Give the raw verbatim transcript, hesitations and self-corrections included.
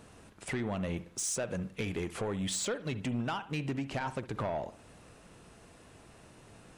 three one eight, seven eight eight four. You certainly do not need to be Catholic to call.